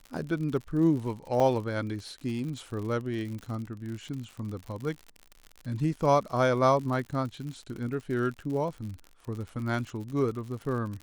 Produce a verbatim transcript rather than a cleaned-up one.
I didn't approve of all of Andy's schemes for levying contributions from the public, and he thought I allowed my conscience to interfere too often for the financial good of the firm.